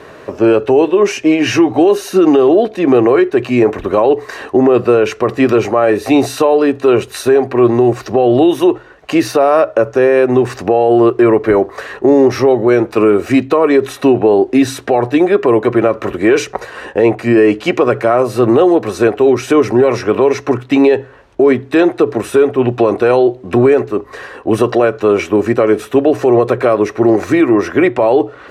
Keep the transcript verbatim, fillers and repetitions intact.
de a todos e jogou-se na última noite aqui em Portugal uma das partidas mais insólitas de sempre no futebol luso, quiçá até no futebol europeu. Um jogo entre Vitória de Setúbal e Sporting para o Campeonato Português, em que a equipa da casa não apresentou os seus melhores jogadores porque tinha oitenta por cento do plantel doente. Os atletas do Vitória de Setúbal foram atacados por um vírus gripal